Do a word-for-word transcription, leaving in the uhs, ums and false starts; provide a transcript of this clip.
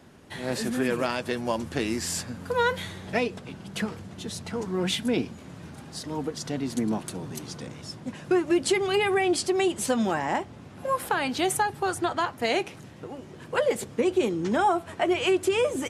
Yes, if we arrive in one piece. Come on. Hey, just don't rush me. Slow but steady's me motto these days. But, but shouldn't we arrange to meet somewhere? We'll find you. Southport's not that big. Well, it's big enough, and it, it is